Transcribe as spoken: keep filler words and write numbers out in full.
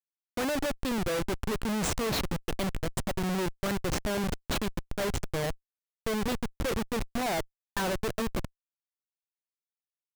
One of the symbols of Tiffany Station at the entrance having moved one of the stones she had placed there, then this is put his head out of the opening.